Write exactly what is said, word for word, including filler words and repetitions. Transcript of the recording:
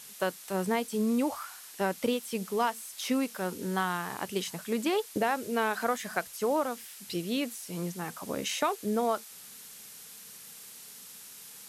этот, знаете, нюх, третий глаз, чуйка на отличных людей, да, на хороших актеров, певиц, я не знаю, кого еще. Но